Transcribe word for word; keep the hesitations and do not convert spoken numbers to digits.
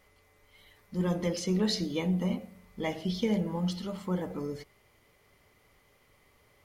Durante el siglo siguiente, la efigie del monstruo fue reproducida.